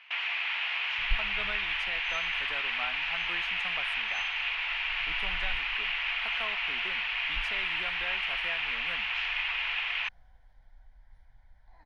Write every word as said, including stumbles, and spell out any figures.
현금을 이체했던 계좌로만 환불 신청받습니다. 무통장 입금, 카카오페이 등 이체 유형별 자세한 내용은